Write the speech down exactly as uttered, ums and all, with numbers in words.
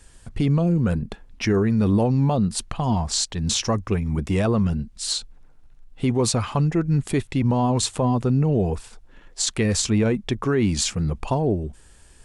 happy moment during the long months passed in struggling with the elements. He was a hundred and fifty miles farther north, scarcely eight degrees from the pole.